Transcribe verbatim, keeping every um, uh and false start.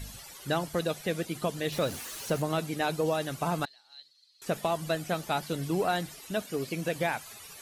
ng Productivity Commission sa mga ginagawa ng pamahalaan sa pambansang kasunduan na Closing the Gap.